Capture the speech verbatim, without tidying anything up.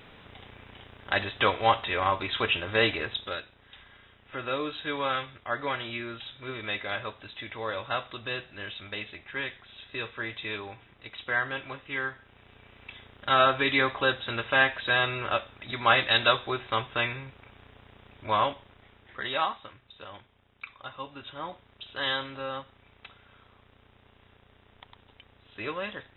I just don't want to. I'll be switching to Vegas, but for those who uh, are going to use Movie Maker, I hope this tutorial helped a bit. There's some basic tricks. Feel free to experiment with your uh, video clips and effects, and uh, you might end up with something, well, pretty awesome. So I hope this helps, and uh, see you later.